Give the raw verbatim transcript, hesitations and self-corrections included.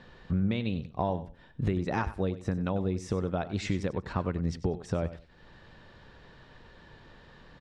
many of these athletes and all these sort of uh, issues that were covered in this book. So